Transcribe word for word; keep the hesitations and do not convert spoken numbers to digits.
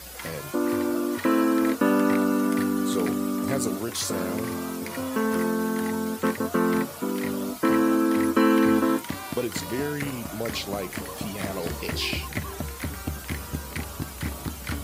And so it has a rich sound, but it's very much like piano-ish.